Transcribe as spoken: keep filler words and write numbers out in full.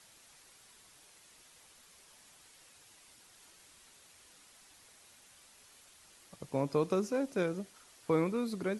Com toda certeza. Foi um dos grandes